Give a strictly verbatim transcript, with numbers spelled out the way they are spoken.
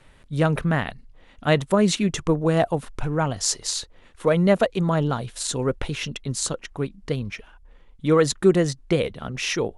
Young man, I advise you to beware of paralysis, for I never in my life saw a patient in such great danger. You're as good as dead, I'm sure.